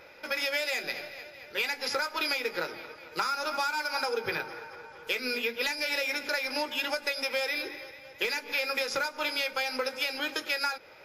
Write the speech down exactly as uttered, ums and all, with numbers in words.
பெரிய வேலை இல்லை. எனக்கு சிறப்புரிமை இருக்கிறது. நான் ஒரு பாராளுமன்ற உறுப்பினர். என் இலங்கையில் இருக்கிற இருநூற்றி இருபத்தி ஐந்து பேரில் எனக்கு என்னுடைய சிறப்புரிமையை பயன்படுத்தி என் வீட்டுக்கு என்னால்